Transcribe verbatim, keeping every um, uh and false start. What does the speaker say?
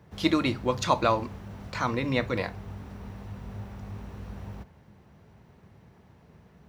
คิดดูดิเวิร์กช็อปเราทำได้เนียบกว่าเนี้ย